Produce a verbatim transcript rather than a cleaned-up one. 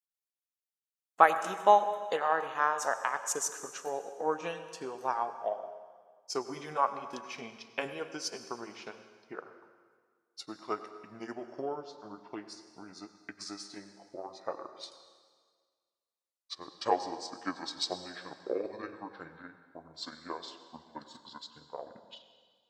By default, it already has our access control origin to allow all. So we do not need to change any of this information here. So we click Enable Cores and replace existing cores headers. So it tells us, it gives us a summation of all the data we're changing. We're going to say yes, replace existing values.